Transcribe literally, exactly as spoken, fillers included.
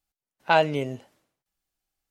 Alil